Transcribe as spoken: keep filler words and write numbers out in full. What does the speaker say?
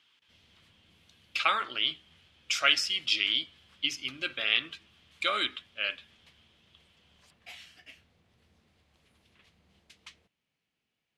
Currently, Tracy G is in the band Goad Ed.